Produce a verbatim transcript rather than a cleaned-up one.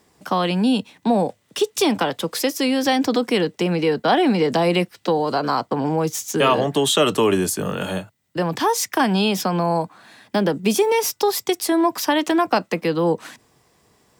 代わりにもうキッチンから直接ユーザーに届けるって意味で言うとある意味でダイレクトだなとも思いつつ、いや本当おっしゃる通りですよね。でも確かにそのなんだビジネスとして注目されてなかったけど